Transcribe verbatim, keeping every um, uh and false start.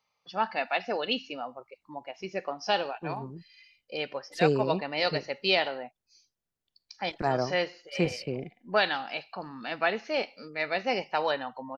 Yo más que me parece buenísima, porque es como que así se conserva, ¿no? Ujú. Eh, pues si no es como Sí, que medio que sí, se pierde. claro. Entonces, Sí, sí. eh, bueno, es como, me parece, me parece que está bueno como